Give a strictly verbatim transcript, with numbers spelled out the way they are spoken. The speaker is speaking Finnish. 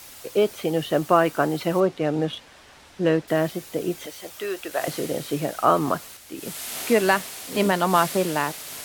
etsinyt sen paikan, niin se hoitaja myös löytää sitten itse sen tyytyväisyyden siihen ammattiin. Kyllä, nimenomaan sillä, että